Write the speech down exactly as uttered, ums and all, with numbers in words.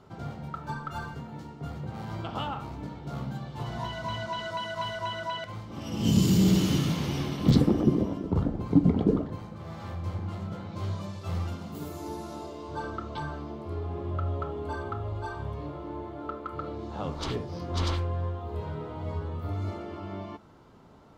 Aha! How's this?